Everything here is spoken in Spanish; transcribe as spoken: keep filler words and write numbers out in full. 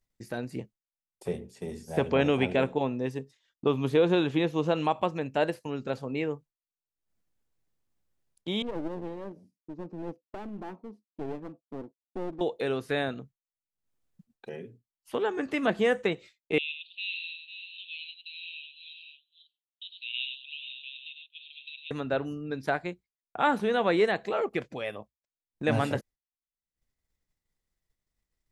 distancia. Sí, sí, sí, Se pueden algo, ubicar algo. con ese. Los museos de delfines usan mapas mentales con ultrasonido. Y algunos de ellos usan sonidos tan bajos que viajan por todo el océano. Ok. Solamente imagínate. eh, mandar un mensaje. Ah, soy una ballena. Claro que puedo. Le mandas